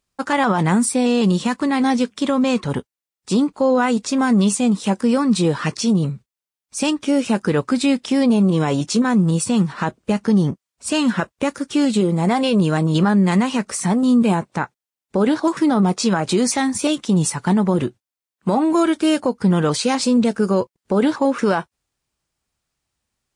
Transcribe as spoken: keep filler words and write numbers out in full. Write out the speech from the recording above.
からは南西へ にひゃくななじゅっキロメートル。人口はいちまんにせんひゃくよんじゅうはちにん。せんきゅうひゃくろくじゅうきゅうねんにはいちまんにせんはっぴゃくにん。せんはっぴゃくきゅうじゅうななねんにはにまんななひゃくさんにんであった。ボルホフの町はじゅうさんせいきに遡る。モンゴル帝国のロシア侵略後、ボルホフは